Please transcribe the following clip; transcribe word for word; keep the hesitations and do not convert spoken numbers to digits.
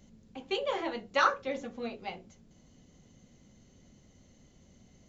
I think I have a doctor's appointment.